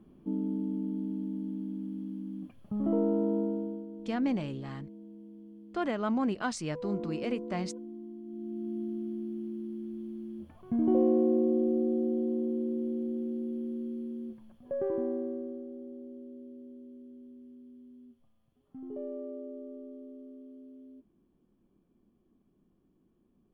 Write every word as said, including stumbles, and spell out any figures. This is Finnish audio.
Ja meneillään. Todella moni asia tuntui erittäin